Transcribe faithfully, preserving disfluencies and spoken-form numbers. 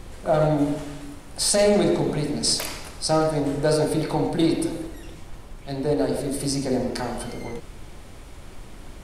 Um, same with completeness. Something doesn't feel complete, and then I feel physically uncomfortable.